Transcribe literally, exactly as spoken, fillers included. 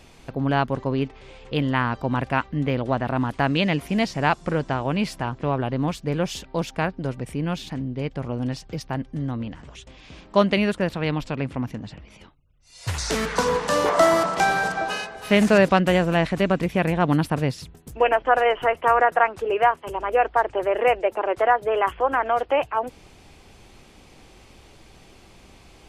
acumulada por COVID en la comarca del Guadarrama. También el cine será protagonista. Luego hablaremos de los Oscars. Dos vecinos de Torrelodones están nominados. Contenidos que desarrollamos tras la información de servicio. Centro de pantallas de la D G T, Patricia Riega, buenas tardes. Buenas tardes. A esta hora tranquilidad en la mayor parte de red de carreteras de la zona norte, aunque